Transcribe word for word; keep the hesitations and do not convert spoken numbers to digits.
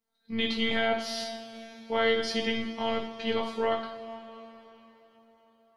knitting hats while sitting on a pile of rock.